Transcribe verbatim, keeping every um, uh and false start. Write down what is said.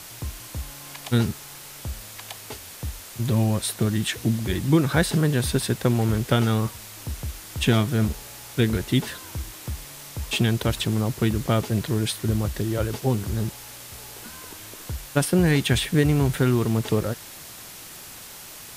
în două storage upgrade. Bun, hai să mergem să setăm momentan ce avem pregătit și ne întoarcem înapoi după aia pentru restul de materiale. Bun, ne... lăsăm-ne aici și venim în felul următor.